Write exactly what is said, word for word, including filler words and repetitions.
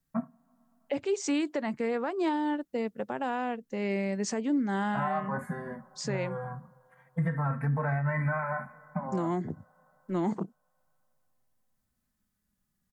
Es que sí, tenés que bañarte, prepararte, Ah, desayunar. pues sí. Sí, eh, y tipo, en temporada no hay nada. no, no.